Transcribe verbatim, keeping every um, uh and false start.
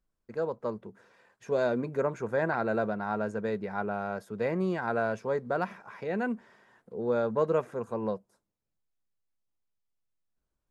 كده بطلته. شويه مية جرام شوفان على لبن على زبادي على سوداني على شويه بلح احيانا، وبضرب في الخلاط.